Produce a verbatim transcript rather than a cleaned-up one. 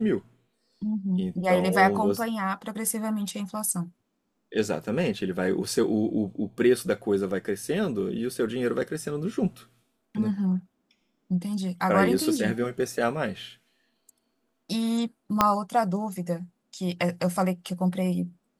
mil. Uhum. E aí ele vai Então, você- acompanhar progressivamente a inflação. exatamente, ele vai, o seu, o, o, o preço da coisa vai crescendo e o seu dinheiro vai crescendo junto, né? Uhum. Entendi. Para Agora isso entendi. serve um I P C A mais. E uma outra dúvida, que é, eu falei que eu comprei